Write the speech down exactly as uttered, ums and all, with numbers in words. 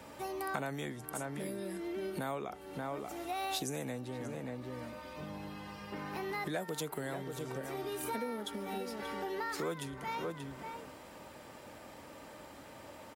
And I'm here with, and I'm here with Naola, Naola. She's not in Nigeria, she's not in Nigeria. You like watching Korean movies? I don't watch movies. So what do you do? What do you do?